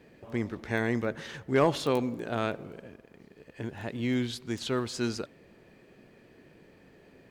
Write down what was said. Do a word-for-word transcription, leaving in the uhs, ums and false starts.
been preparing, but we also uh, use the services